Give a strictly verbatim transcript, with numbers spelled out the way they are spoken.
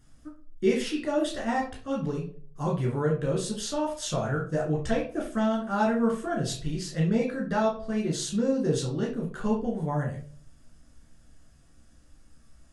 If she goes to act ugly, I'll give her a dose of soft solder that will take the frown out of her frontispiece and make her dial plate as smooth as a lick of copal varnish.